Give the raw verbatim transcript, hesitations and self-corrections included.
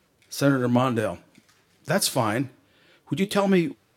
Senator Mondale, that's fine. Would you tell me